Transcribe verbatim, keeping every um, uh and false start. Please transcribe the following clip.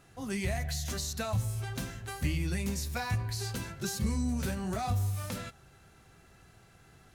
All the extra stuff, feelings, facts, the smooth and rough.